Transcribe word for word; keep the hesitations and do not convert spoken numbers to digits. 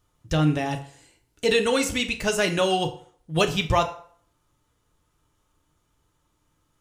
done that. It annoys me because I know what he brought